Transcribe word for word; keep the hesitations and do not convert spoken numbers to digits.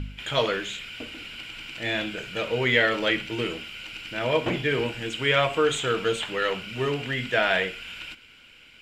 colors and the O E R light blue. Now what we do is we offer a service where we'll re-dye